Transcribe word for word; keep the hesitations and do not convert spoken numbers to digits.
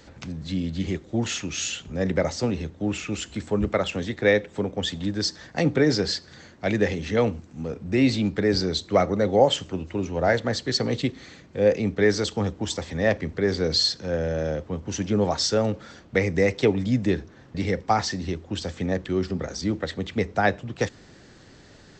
de, de recursos, né, liberação de recursos que foram de operações de crédito, que foram concedidas a empresas ali da região, desde empresas do agronegócio, produtores rurais, mas especialmente eh, empresas com recursos da FINEP, empresas eh, com recurso de inovação. O B R D E, que é o líder de repasse de recursos da FINEP hoje no Brasil, praticamente metade, tudo que é